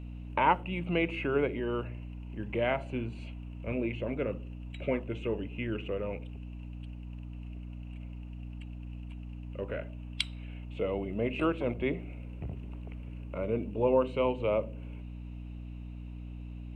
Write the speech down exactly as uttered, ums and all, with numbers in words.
after you've made sure that your your gas is unleashed, I'm going to point this over here so I don't... Okay. So we made sure it's empty. I didn't blow ourselves up.